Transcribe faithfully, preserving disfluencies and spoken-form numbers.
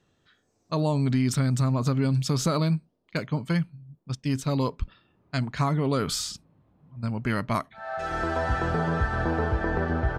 How long do you turn time lapse, everyone? So settle in, get comfy. Let's detail up um, Cargo Loose, and then we'll be right back.